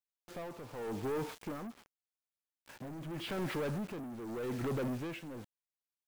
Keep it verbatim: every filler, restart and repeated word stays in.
out of our growth plan, and it will change radically the way globalization has